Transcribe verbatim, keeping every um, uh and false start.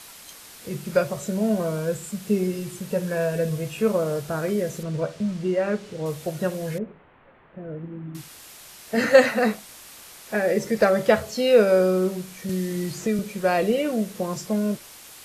Et puis bah forcément, euh, si t'es, si t'aimes la, la nourriture, euh, Paris, c'est l'endroit idéal pour, pour bien manger. Euh... euh, est-ce que t'as un quartier euh, où tu sais où tu vas aller, ou pour l'instant